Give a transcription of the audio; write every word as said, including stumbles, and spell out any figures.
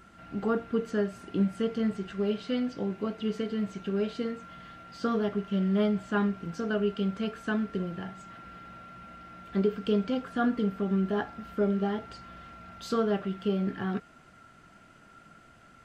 God puts us in certain situations or go through certain situations so that we can learn something, so that we can take something with us. And if we can take something from that, from that, so that we can um,